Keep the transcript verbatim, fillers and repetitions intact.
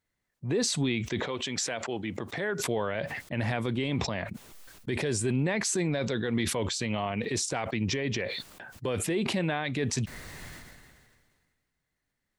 This week, the coaching staff will be prepared for it and have a game plan, because the next thing that they're going to be focusing on is stopping J J. But if they cannot get to